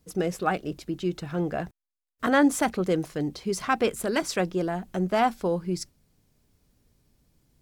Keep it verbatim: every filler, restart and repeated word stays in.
is most likely to be due to hunger. An unsettled infant whose habits are less regular and therefore whose